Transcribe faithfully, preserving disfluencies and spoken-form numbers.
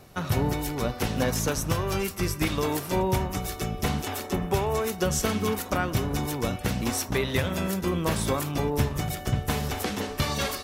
Na rua, nessas noites de louvor, o boi dançando pra lua, espelhando nosso amor.